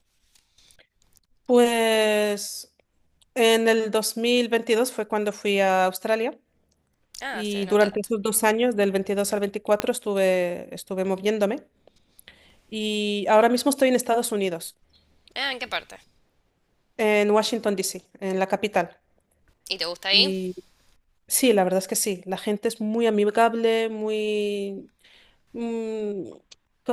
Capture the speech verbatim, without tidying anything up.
Pues en el dos mil veintidós fue cuando fui a Australia Ah, sí, y no durante tanto. esos dos años, del veintidós al veinticuatro, estuve, estuve moviéndome y ahora mismo estoy en Estados Unidos, Ah, ¿en qué parte? en Washington, D C, en la capital. ¿Y te gusta ahí? Y sí, la verdad es que sí, la gente es muy amigable, muy... mm,